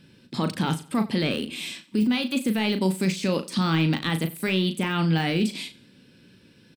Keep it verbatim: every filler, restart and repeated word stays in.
podcast properly. We've made this available for a short time as a free download.